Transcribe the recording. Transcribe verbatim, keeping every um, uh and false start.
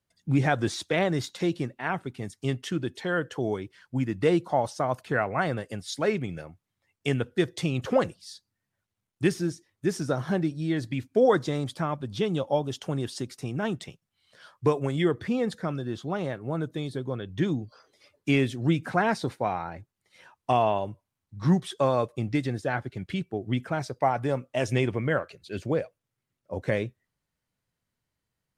we have the Spanish taking Africans into the territory we today call South Carolina, enslaving them in the fifteen twenties. This is this is a hundred years before Jamestown, Virginia, August twentieth, sixteen nineteen. But when Europeans come to this land, one of the things they're going to do is reclassify um, groups of indigenous African people, reclassify them as Native Americans as well. Okay.